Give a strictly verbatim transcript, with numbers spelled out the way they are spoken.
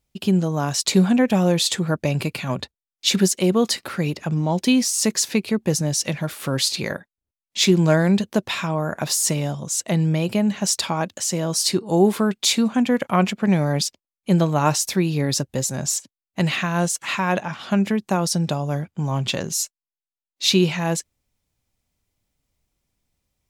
taking the last two hundred dollars to her bank account, she was able to create a multi-six-figure business in her first year. She learned the power of sales, and Megan has taught sales to over two hundred entrepreneurs in the last three years of business and has had one hundred thousand dollars launches. She has